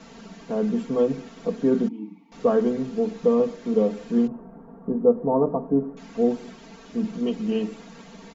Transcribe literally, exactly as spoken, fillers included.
and Bushman appear to be driving voters to the stream, with the smaller parties opposed to make gains.